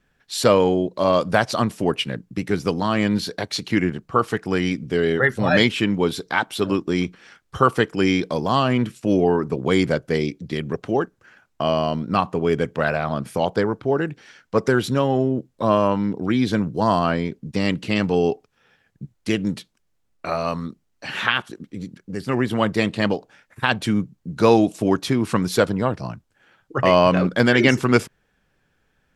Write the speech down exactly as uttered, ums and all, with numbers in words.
So uh, that's unfortunate because the Lions executed it perfectly. Their Great formation play. was absolutely perfectly aligned for the way that they did report, um, not the way that Brad Allen thought they reported. But there's no um, reason why Dan Campbell didn't um, have to. There's no reason why Dan Campbell had to go for two from the seven yard line. Right. Um, and then again from the